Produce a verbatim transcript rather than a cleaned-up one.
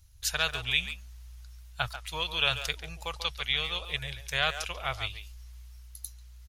Sarah Dublin actuó durante un corto periodo en el Teatro Abbey.